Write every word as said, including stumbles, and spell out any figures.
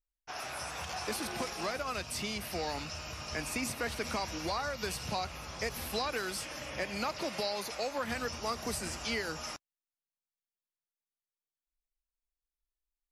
This was put right on a tee for him. And see Svechnikov wire this puck. It flutters. It knuckleballs over Henrik Lundqvist's ear.